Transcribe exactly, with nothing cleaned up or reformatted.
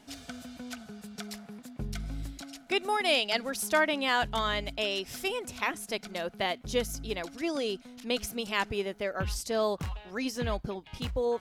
Good morning, and we're starting out on a fantastic note that just, you know, really makes me happy that there are still reasonable people